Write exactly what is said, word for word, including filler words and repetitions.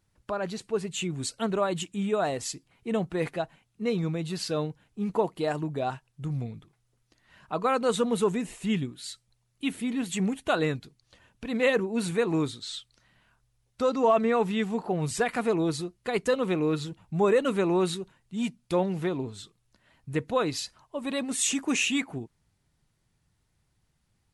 para dispositivos Android e iOS e não perca nenhuma edição em qualquer lugar do mundo. Agora nós vamos ouvir filhos, e filhos de muito talento. Primeiro, os Velosos. Todo Homem ao Vivo com Zeca Veloso, Caetano Veloso, Moreno Veloso e Tom Veloso. Depois, ouviremos Chico Chico.